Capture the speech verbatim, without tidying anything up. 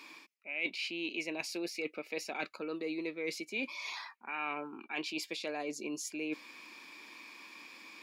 Right, she is an associate professor at Columbia University, um, and she specializes in slavery.